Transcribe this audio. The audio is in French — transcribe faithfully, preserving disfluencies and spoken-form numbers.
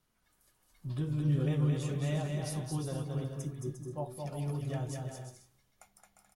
Devenu révolutionnaire, il s'oppose à la politique de Porfirio Díaz.